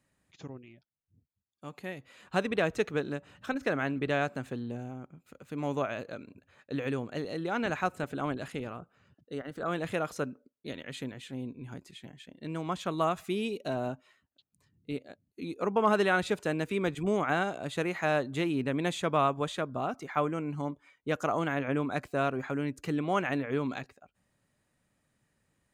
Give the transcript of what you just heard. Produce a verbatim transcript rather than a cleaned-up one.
إلكترونية. اوكي هذه بدايتك بال... خلينا نتكلم عن بداياتنا في ال... في موضوع العلوم اللي انا لاحظتها في الاونه الاخيره، يعني في الاونه الاخيره اقصد يعني عشرين عشرين نهايه عشرين عشرين، انه ما شاء الله في آه... ربما هذا اللي انا شفته ان في مجموعه شريحه جيده من الشباب والشابات يحاولون انهم يقرؤون عن العلوم اكثر ويحاولون يتكلمون عن العلوم اكثر.